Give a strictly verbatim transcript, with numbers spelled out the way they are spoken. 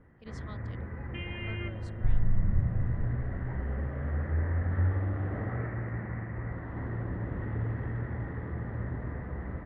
It is haunted. Murderous ground.